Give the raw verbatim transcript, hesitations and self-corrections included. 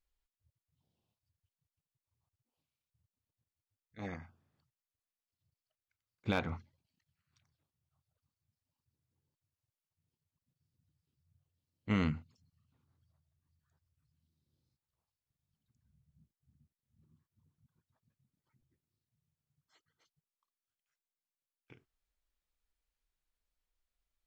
Eh, claro, mm,